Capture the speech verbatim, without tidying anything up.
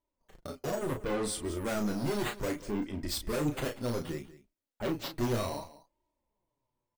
And all the buzz was around the newest breakthrough in display technology, H D R.